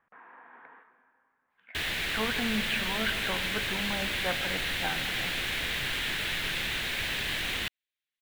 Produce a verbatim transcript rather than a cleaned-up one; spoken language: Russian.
Тоже ничего, что вы думаете о профессионале.